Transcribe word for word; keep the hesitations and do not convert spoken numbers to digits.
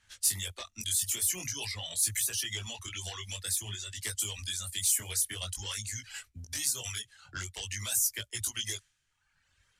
s'il n'y a pas de situation d'urgence. Et puis sachez également que devant l'augmentation des indicateurs des infections respiratoires aiguës, désormais le port du masque est obligatoire.